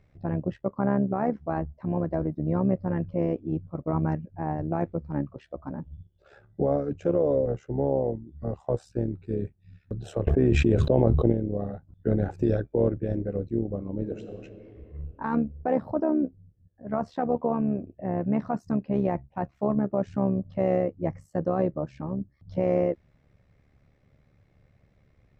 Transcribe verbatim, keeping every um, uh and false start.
میتونن گوش بکنن لایو و تمام دور دنیا میتونن که این پروگرام لایو بتونن گوش بکنن. و چرا شما خواستین که دو سال پیش اقدام کنین و یعنی هفته یک بار بیاین به رادیو و برنامه داشته باشین؟ برای خودم راست شب بگم میخواستم که یک پلتفرم باشم که یک صدای باشم که